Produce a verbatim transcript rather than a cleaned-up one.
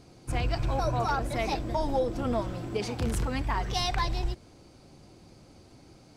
Cega ou, ou cobra cega? Ou outro nome. Deixa aqui nos comentários. Porque pode